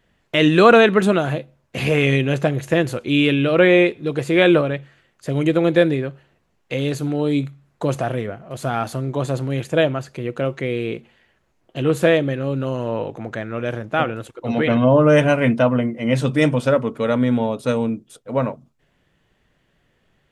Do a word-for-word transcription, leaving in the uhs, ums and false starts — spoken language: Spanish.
El lore del personaje eh, no es tan extenso. Y el lore, lo que sigue el lore, según yo tengo entendido, es muy costa arriba. O sea, son cosas muy extremas que yo creo que el U C M no, no, como que no le es rentable. No sé qué tú Como que opinas. no lo era rentable en, en esos tiempos, ¿será? Porque ahora mismo, o sea, un- bueno,